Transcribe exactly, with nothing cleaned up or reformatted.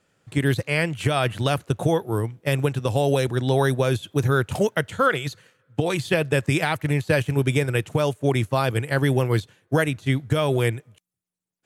Prosecutors and judge left the courtroom and went to the hallway where Lori was with her at- attorneys. Boyce said that the afternoon session would begin at twelve forty-five and everyone was ready to go when